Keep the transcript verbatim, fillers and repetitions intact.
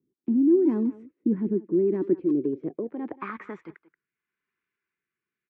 And you know what else? You have a great opportunity to open up access to